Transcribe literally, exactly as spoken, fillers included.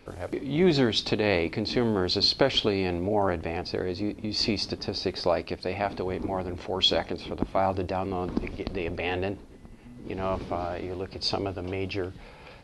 Users today, consumers, especially in more advanced areas, you, you see statistics like if they have to wait more than four seconds for the file to download, they, get, they abandon. You know, if uh, you look at some of the major